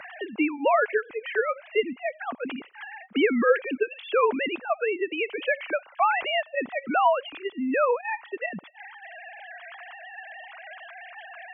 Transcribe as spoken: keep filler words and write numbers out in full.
The larger picture of fintech companies, the emergence of so many companies at the intersection of finance and technology is no accident.